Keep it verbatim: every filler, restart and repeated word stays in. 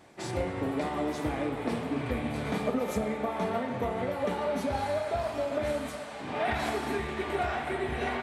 Waar is mij onbekend. Het loopt zomaar in bij, waar is jij op dat moment? En de vrienden krijgen niet.